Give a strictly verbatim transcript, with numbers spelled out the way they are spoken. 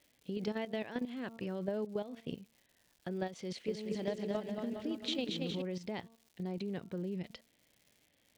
He died there unhappy, although wealthy, unless his feelings had undergone a complete change before his death, and I do not believe it.